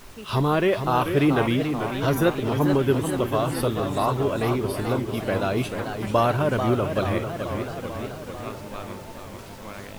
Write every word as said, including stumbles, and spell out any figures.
हमारे आखिरी नबी हजरत मोहम्मद मुस्तफ़ा सल्लल्लाहु अलैहि वसल्लम की पैदाइश बारह रबीउल अव्वल है।